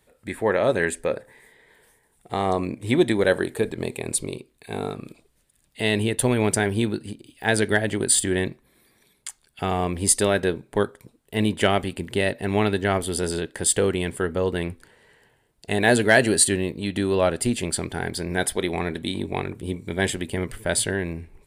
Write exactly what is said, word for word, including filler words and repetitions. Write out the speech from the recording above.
before to others, but um, he would do whatever he could to make ends meet. Um, and he had told me one time he was, he, as a graduate student, um, he still had to work any job he could get. And one of the jobs was as a custodian for a building. And as a graduate student, you do a lot of teaching sometimes. And that's what he wanted to be. He wanted, he eventually became a professor and